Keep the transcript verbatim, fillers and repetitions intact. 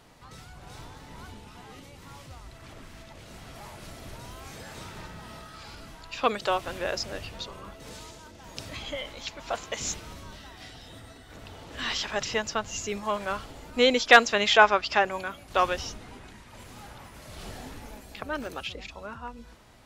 Ich freue mich darauf, wenn wir essen. Ich hab so Hunger. Ich will was essen. Ich habe halt vierundzwanzig sieben Hunger. Nee, nicht ganz. Wenn ich schlafe, habe ich keinen Hunger. Glaube ich. Kann man, wenn man schläft, Hunger haben?